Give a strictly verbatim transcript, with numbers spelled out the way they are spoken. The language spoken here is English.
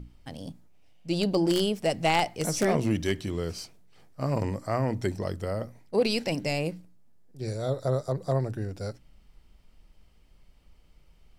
money. Do you believe that that is that true? That sounds ridiculous. I don't. I don't think like that. What do you think, Dave? Yeah, I, I, I don't agree with that.